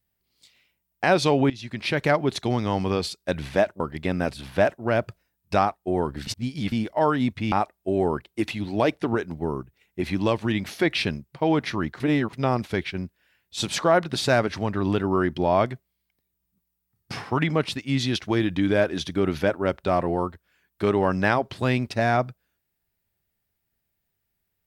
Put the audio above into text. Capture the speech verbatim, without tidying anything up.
As always, you can check out what's going on with us at VetRep. Again, that's vet rep dot org, V E T R E P dot org. If you like the written word, if you love reading fiction, poetry, creative nonfiction, subscribe to the Savage Wonder Literary Blog. Pretty much the easiest way to do that is to go to vet rep dot org, go to our Now Playing tab,